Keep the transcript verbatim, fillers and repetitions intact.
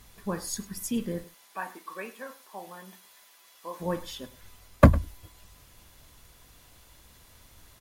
It was superseded by the Greater Poland Voivodeship.